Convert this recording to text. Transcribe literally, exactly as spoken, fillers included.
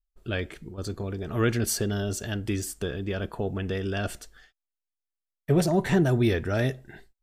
like what's it called again, Original Sinners and these the, the other Corpsmen, they left. It was all kind of weird, right?